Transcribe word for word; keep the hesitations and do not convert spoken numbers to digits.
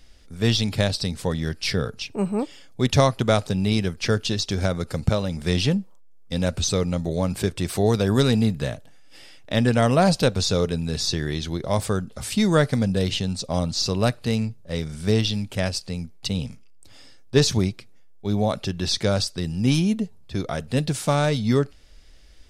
vision casting for your church. Mm-hmm. We talked about the need of churches to have a compelling vision in episode number one fifty-four. They really need that. And in our last episode in this series, we offered a few recommendations on selecting a vision casting team. This week, we want to discuss the need to identify your